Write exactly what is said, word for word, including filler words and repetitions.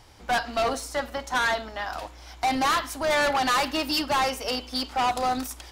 but most of the time, no. And that's where when I give you guys A P problems,